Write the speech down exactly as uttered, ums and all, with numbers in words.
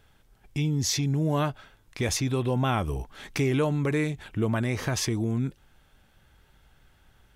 Insinúa que ha sido domado, que el hombre lo maneja según